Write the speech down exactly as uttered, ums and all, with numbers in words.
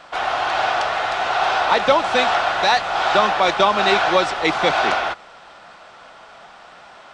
I don't think that dunk by Dominique was a fifty.